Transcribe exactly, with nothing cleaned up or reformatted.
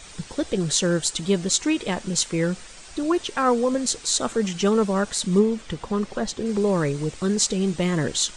The clipping serves to give the street atmosphere in which our women's suffrage Joan of Arcs moved to conquest and glory with unstained banners.